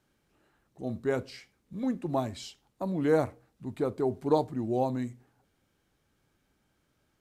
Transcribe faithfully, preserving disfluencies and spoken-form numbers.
Compete muito mais à mulher do que até o próprio homem